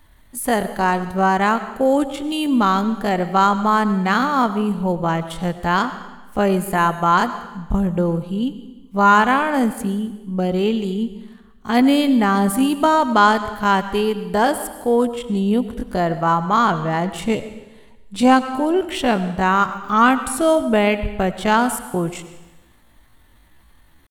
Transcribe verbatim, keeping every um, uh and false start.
સરકાર દ્વારા કોચની માંગ કરવામાં ના આવી હોવા છતાં ફૈઝાબાદ, ભડોહી, વારાણસી, બરેલી અને નાઝીબાબાદ ખાતે દસ કોચ નિયુક્ત કરવામાં આવ્યા છે, જ્યાં કુલ ક્ષમતા આઠસો બેડ પચાસ કોચ